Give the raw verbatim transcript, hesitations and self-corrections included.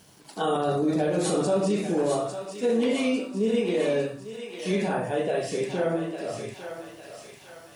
啊，會睇到信心之父啊，即係呢啲呢啲嘅主題喺第四章就